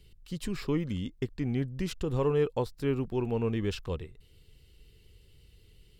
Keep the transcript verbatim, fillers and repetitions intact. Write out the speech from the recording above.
কিছু শৈলী একটি নির্দিষ্ট ধরনের অস্ত্রের উপর মনোনিবেশ করে।